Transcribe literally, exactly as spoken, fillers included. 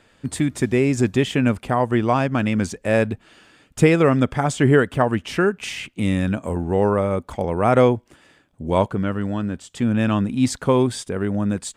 To today's edition of Calvary Live. My name is Ed Taylor. I'm the pastor here at Calvary Church in Aurora, Colorado. Welcome everyone that's tuning in on the East Coast, everyone that's